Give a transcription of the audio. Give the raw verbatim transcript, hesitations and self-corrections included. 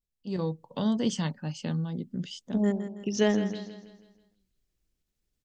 Yok. Ona da iş arkadaşlarımla gitmiştim. Hmm, güzelmiş.